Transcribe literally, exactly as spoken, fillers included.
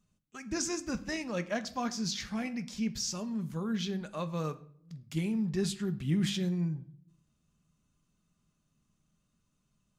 like this is the thing. Like Xbox is trying to keep some version of a game distribution